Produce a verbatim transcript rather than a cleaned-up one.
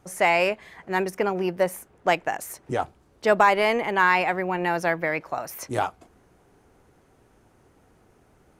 say, and I'm just going to leave this like this. Yeah. Joe Biden and I, everyone knows, are very close. Yeah.